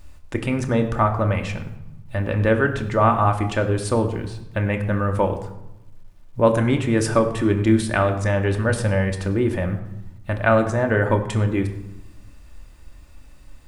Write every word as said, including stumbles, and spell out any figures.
The kings made proclamation, and endeavored to draw off each other's soldiers and make them revolt. While Demetrius hoped to induce Alexander's mercenaries to leave him, and Alexander hoped to induce